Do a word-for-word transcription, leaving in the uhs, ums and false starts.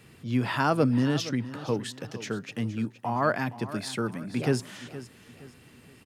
you have a ministry post at the church and you are actively serving, because